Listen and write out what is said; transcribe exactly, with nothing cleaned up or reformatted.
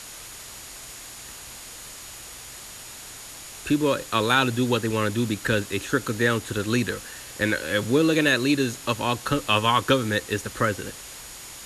People are allowed to do what they want to do because it trickles down to the leader. And if we're looking at leaders of our of our government, is the president.